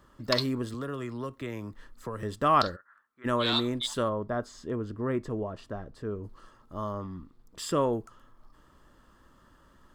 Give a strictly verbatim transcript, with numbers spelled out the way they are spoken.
that he was literally looking for his daughter. You know what yeah. I mean? So that's it was great to watch that too. Um, so